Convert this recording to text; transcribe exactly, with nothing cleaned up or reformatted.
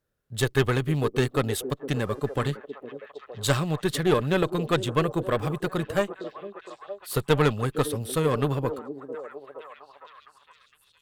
ଯେତେବେଳେ ବି ମୋତେ ଏକ ନିଷ୍ପତ୍ତି ନେବାକୁ ପଡ଼େ, ଯାହା ମୋତେ ଛାଡ଼ି ଅନ୍ୟ ଲୋକଙ୍କ ଜୀବନକୁ ପ୍ରଭାବିତ କରିଥାଏ, ସେତେବେଳେ ମୁଁ ଏକ ସଂଶୟ ଅନୁଭବ କରେ।